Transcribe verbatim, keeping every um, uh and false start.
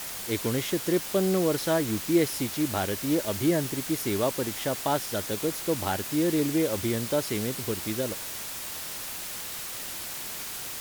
एकुणीसशें त्रेप्पन्न वर्सा यूपीएससीची भारतीय अभियांत्रिकी सेवा परीक्षा पास जातकच तो भारतीय रेल्वे अभियंता सेवेंत भरती जालो.